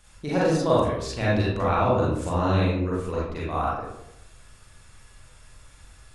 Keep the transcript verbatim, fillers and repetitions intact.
He had his mother's candid brow and fine, reflective eye.